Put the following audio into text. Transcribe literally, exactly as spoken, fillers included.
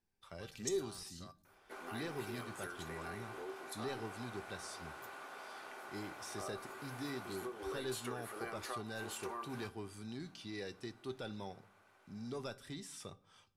retraite, mais aussi les revenus du patrimoine, les revenus de placement. Et c'est cette idée de prélèvement proportionnel sur tous les revenus qui a été totalement novatrice